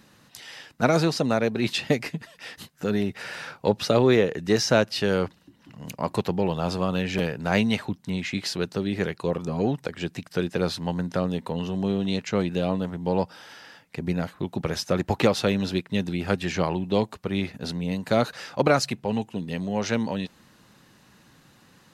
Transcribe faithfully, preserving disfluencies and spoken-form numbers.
Narazil som na rebríček, ktorý obsahuje desať, ako to bolo nazvané, že najnechutnejších svetových rekordov, takže tí, ktorí teraz momentálne konzumujú niečo, ideálne by bolo, keby na chvíľku prestali, pokiaľ sa im zvykne dvíhať žalúdok pri zmienkach. Obrázky ponúknuť nemôžem, oni